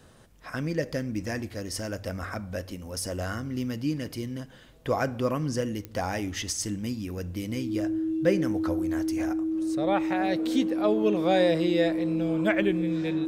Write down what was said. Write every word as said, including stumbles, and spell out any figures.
حاملة بذلك رسالة محبة وسلام لمدينة تعد رمزا للتعايش السلمي والديني بين مكوناتها. صراحة أكيد أول غاية هي أنه نعلن